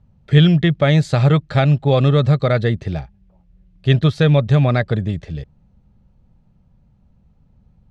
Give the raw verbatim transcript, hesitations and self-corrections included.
ଫିଲ୍ମଟି ପାଇଁ ଶାହରୁଖ ଖାନଙ୍କୁ ଅନୁରୋଧ କରାଯାଇଥିଲା, କିନ୍ତୁ ସେ ମଧ୍ୟ ମନା କରିଦେଇଥିଲେ।